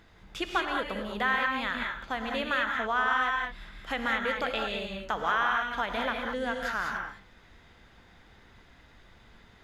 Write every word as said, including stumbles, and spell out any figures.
ที่พลอยมาอยู่ตรงนี้ได้เนี่ยพลอยไม่ได้มาเพราะว่าพลอยมาด้วยตัวเองแต่ว่าพลอยได้รับเลือกค่ะ